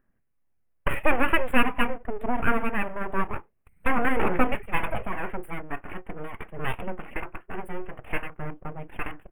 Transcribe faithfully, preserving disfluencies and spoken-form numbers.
الواحد مش عارف يعمل كنترول ابدا على الموضوع ده. انا ما انا بفكر على فكره الواحد زي ما بحط اكل مع ايده بتحرك بحضرها زي ما انت بتحرك وبابا بيتحرك